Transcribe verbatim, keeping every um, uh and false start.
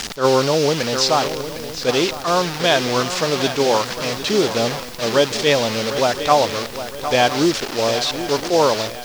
There were no women in sight, but eight armed men were in front of the door, and two of them, a red Phelan and a black Tolliver, bad Rufe it was, were quarreling.